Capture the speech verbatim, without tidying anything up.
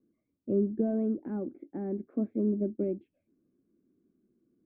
in going out and crossing the bridge.